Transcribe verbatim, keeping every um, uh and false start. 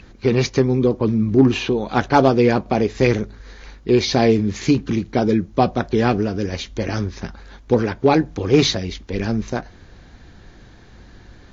que en este mundo convulso acaba de aparecer esa encíclica del Papa que habla de la esperanza, por la cual, por esa esperanza,